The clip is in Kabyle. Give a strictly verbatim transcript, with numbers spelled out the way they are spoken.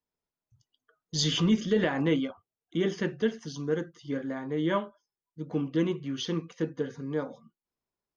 Zik-nni tella laɛnaya, yal taddart tezmer ad d-tger laɛnaya deg umdan i d-yusan deg taddart-nniḍen.